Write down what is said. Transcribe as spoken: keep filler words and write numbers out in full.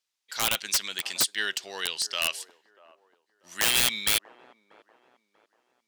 caught up in some of the conspiratorial stuff really made